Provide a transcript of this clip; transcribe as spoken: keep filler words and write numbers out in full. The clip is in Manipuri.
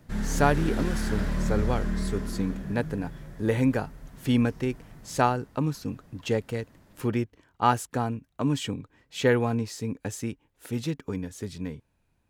ꯁꯥꯔꯤ ꯑꯃꯁꯨꯡ ꯁꯜꯋꯥꯔ ꯁꯨꯠꯁꯤꯡ ꯅꯠꯇꯅ ꯂꯦꯍꯦꯡꯒꯥ, ꯐꯤ ꯃꯇꯦꯛ, ꯁꯥꯜ ꯑꯃꯁꯨꯡ ꯖꯦꯀꯦꯠ, ꯐꯨꯔꯤꯠ, ꯑꯆꯀꯟ ꯑꯃꯁꯨꯡ ꯁꯦꯔꯋꯥꯅꯤꯁꯤꯡ ꯑꯁꯤ ꯐꯤꯖꯦꯠ ꯑꯣꯏꯅ ꯁꯤꯖꯤꯟꯅꯩ꯫